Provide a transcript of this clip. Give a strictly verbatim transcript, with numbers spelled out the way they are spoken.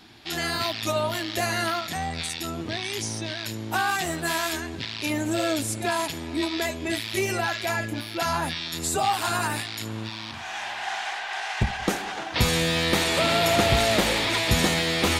Now going down exploration, I and I in the sky. You make me feel like I can fly so high.